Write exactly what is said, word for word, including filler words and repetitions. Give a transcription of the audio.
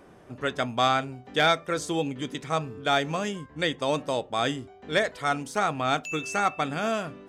ประจำบานจากกระทรวงยุติธรรมได้ไหมในตอนต่อไปและท่านสามารถปรึกษาปัญหา